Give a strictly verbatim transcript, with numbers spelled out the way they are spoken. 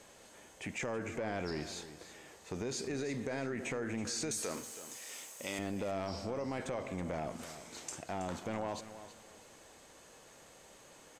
to charge batteries. So this is a battery charging system. And uh, what am I talking about? Uh, it's been a while.